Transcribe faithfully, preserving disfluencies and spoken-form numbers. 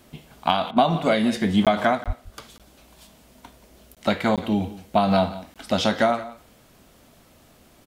A mám tu aj dneska diváka, takého tu pána Stašaka.